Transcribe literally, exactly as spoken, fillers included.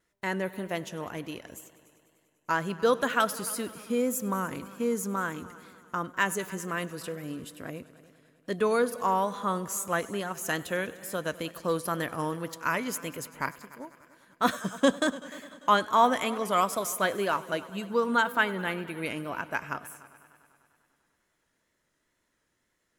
and their conventional ideas. Uh, he built the house to suit his mind, his mind, um, as if his mind was deranged, right? The doors all hung slightly off-center so that they closed on their own, which I just think is practical. On all the angles are also slightly off. Like, you will not find a ninety degree angle at that house.